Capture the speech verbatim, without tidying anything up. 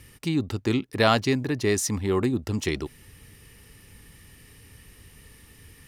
ഈ യുദ്ധത്തിൽ രാജേന്ദ്ര ജയസിംഹയോട് യുദ്ധം ചെയ്തു.